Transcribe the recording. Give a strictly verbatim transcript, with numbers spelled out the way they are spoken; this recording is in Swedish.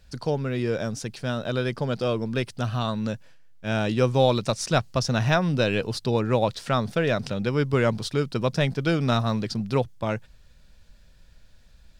så kommer det ju en sekvens, eller det kommer ett ögonblick när han eh, gör valet att släppa sina händer och stå rakt framför egentligen. Det var ju början på slutet. Vad tänkte du när han liksom droppar